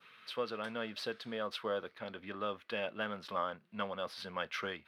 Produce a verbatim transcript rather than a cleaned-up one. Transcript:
So was it, I know you've said to me elsewhere that kind of you loved uh, Lennon's line, "No one else is in my tree."